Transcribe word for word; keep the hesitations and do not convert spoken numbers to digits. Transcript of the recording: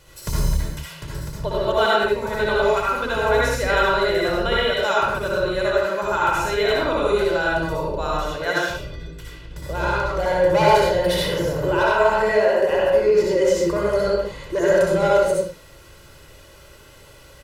qodobada ay ku helaan waxa kamid ah waraysi aan la yeelanay qaar ka mid ah dhalinyarada kabaha casay ama loo yaqaano baashayaasha